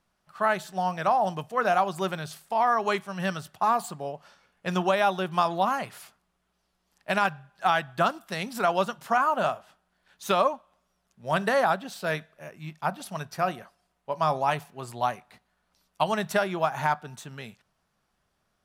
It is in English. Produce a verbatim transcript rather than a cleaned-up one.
Christ long at all. And before that, I was living as far away from him as possible in the way I lived my life. And I, I'd done things that I wasn't proud of. So one day I just say, I just want to tell you what my life was like. I want to tell you what happened to me.